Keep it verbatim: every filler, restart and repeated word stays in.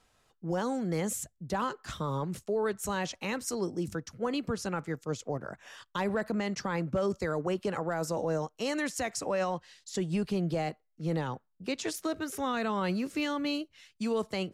wellness.com forward slash absolutely for twenty percent off your first order. I recommend trying both their Awaken Arousal Oil and their Sex Oil so you can get, you know, get your slip and slide on. You feel me? You will thank